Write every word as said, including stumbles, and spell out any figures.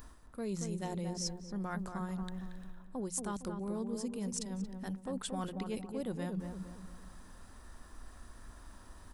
Crazy, that is, remarked Klein. Always thought the world was against him, and folks wanted to get quit of him.